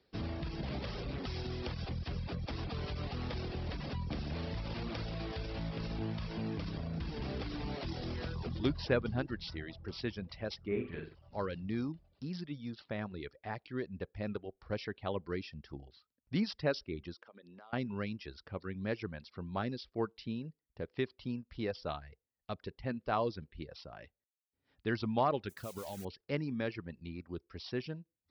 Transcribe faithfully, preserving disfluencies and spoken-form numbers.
Fluke seven hundred series precision test gauges are a new, easy-to-use family of accurate and dependable pressure calibration tools. These test gauges come in nine ranges covering measurements from minus fourteen to fifteen P S I, up to ten thousand P S I. There's a model to cover almost any measurement need with precision,